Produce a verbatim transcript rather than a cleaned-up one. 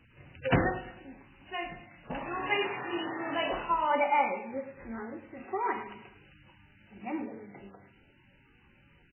So, you're basically going to make hard eggs. No, it's fine. And then what do you do?